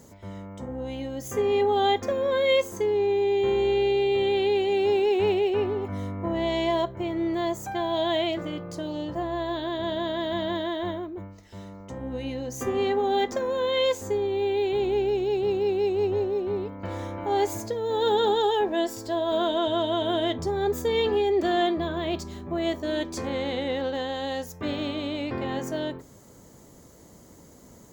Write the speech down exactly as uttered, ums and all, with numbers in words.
Do you see what I see? Way up in the sky, little lamb. Do you see what I see? A star, a star, dancing in the night with a tail as big as a